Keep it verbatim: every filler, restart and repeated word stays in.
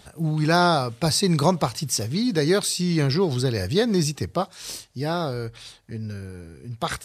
où il a passé une grande partie de sa vie. D'ailleurs, si un jour vous allez à Vienne, n'hésitez pas. Il y a euh, une, une partie